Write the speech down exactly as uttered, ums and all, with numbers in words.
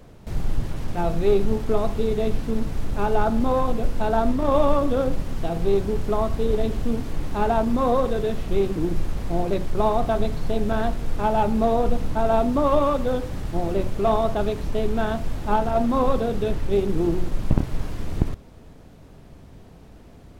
Savez-vous planter des choux à la mode, à la mode? Savez-vous planter des choux à la mode de chez nous? On les plante avec ses mains à la mode, à la mode. On les plante avec ses mains à la mode de chez nous.